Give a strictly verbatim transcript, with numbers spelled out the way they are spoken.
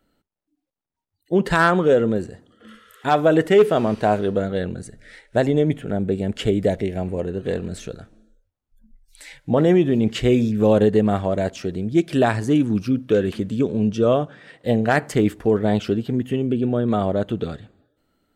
اون طعم قرمزه، اول طیف هم, هم تقریبا قرمزه، ولی نمیتونم بگم کی دقیقاً وارد قرمز شدم. ما نمیدونیم کی وارد مهارت شدیم. یک لحظه‌ای وجود داره که دیگه اونجا انقدر طیف پررنگ شدی که میتونیم بگیم ما این مهارت رو داریم.